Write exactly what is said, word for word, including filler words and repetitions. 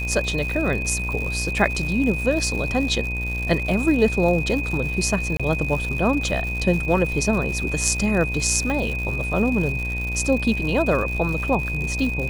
Such an occurrence, of course, attracted universal attention, and every little old gentleman who sat in a leather-bottomed armchair turned one of his eyes with a stare of dismay upon the phenomenon, still keeping the other upon the clock in the steeple.